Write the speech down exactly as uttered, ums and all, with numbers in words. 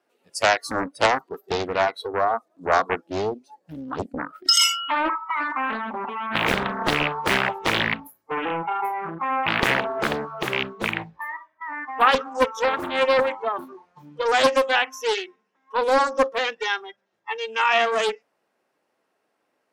Attacks on Tap with David Axelrod, Robert Gibbs, and Mike Murphy. Biden will terminate every government, delay the vaccine, prolong the pandemic, and annihilate